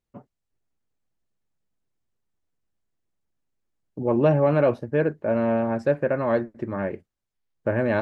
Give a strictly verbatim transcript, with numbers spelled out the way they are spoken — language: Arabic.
والله وانا لو سافرت انا هسافر انا وعيلتي معايا، فاهم يعني.